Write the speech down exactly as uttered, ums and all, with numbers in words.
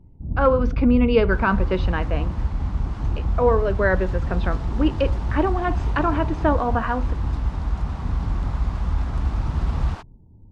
Oh, it was community over competition, I think. Or like where our business comes from. We, it, I don't want to, I don't have to sell all the houses.